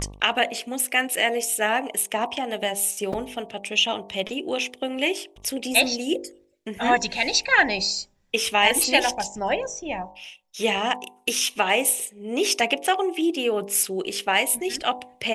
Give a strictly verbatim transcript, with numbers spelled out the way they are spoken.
Aber ich muss ganz ehrlich sagen, es gab ja eine Version von Patricia und Paddy ursprünglich zu diesem Echt? Lied. Mhm. Oh, die kenne ich gar nicht. Ich weiß nicht. Ist ja noch was Neues hier. Ja, ich weiß nicht. Da gibt es auch ein Video zu. Ich weiß mhm. nicht, ob